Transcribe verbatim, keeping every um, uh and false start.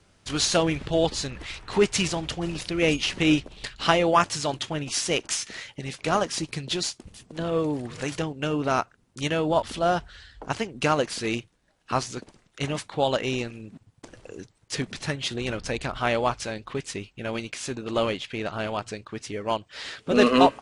was so important. Quitty's on twenty-three H P, Hiawatha's on twenty-six, and if Galaxy can just... No, they don't know that. You know what, Fleur? I think Galaxy has the enough quality and uh, to potentially, you know, take out Hiawatha and Quitty, you know, when you consider the low H P that Hiawatha and Quitty are on. But they've, mm-hmm. op